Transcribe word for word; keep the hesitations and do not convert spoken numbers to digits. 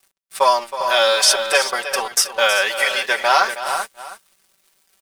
van uh, september tot uh, juli daarna.